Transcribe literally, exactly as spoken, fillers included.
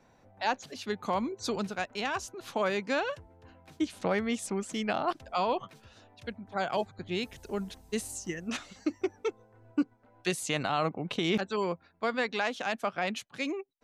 Herzlich willkommen zu unserer ersten Folge. Ich freue mich so, Sina. Ich auch. Ich bin total aufgeregt und ein bisschen. bisschen Ahnung, okay. Also wollen wir gleich einfach reinspringen?